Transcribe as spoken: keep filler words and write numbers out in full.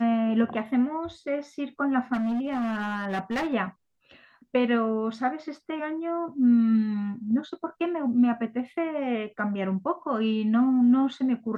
eh, lo que hacemos es ir con la familia a la playa. Pero, ¿sabes? Este año mm, no sé por qué me, me apetece cambiar un poco y no, no se me ocurre